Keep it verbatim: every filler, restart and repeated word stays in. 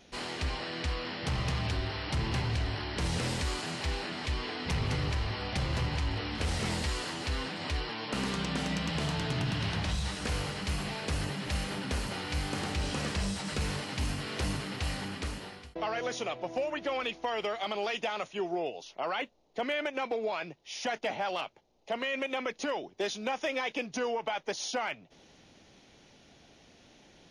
All right, listen up. Before we go any further, I'm going to lay down a few rules, all right? Commandment number one, shut the hell up. Commandment number two, there's nothing I can do about the sun.